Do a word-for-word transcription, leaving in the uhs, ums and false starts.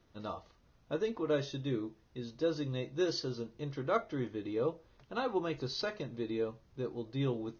enough. I think what I should do is designate this as an introductory video, and I will make a second video that will deal with